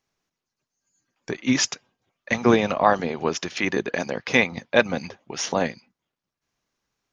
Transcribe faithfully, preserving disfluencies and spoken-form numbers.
The East Anglian army was defeated and their king, Edmund, was slain.